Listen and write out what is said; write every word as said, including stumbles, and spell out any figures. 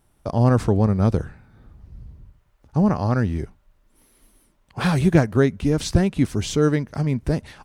the honor for one another. I want to honor you. Wow, you got great gifts. Thank you for serving. I mean, thank,